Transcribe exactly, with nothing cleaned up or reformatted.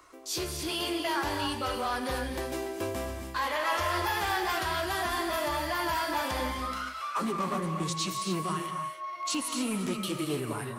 Çiftliğinden Ali Baba'nın Ali Baba'nın bir çiftliği var. Çiftliğinde kedileri var.